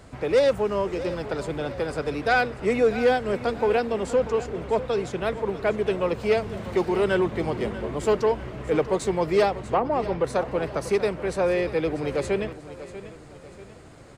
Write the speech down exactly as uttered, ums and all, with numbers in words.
teléfono, que tiene una instalación de la antena satelital, y ellos hoy día nos están cobrando a nosotros un costo adicional por un cambio de tecnología que ocurrió en el último tiempo. Nosotros en los próximos días vamos a conversar con estas siete empresas de telecomunicaciones